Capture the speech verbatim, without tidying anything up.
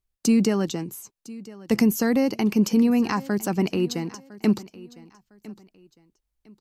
Due diligence. The concerted and continuing efforts of an agent.